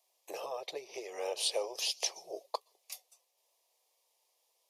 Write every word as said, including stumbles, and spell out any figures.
and hardly hear ourselves talk.